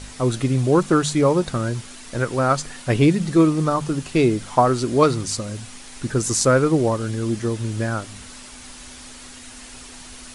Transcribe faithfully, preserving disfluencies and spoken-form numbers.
I was getting more thirsty all the time, and at last I hated to go to the mouth of the cave, hot as it was inside, because the sight of the water nearly drove me mad.